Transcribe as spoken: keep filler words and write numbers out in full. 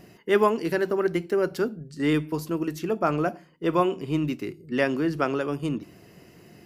এবং এখানে তোমরা দেখতে পাচ্ছ যে প্রশ্নগুলি ছিল বাংলা এবং হিন্দিতে, ল্যাঙ্গুয়েজ বাংলা এবং হিন্দি।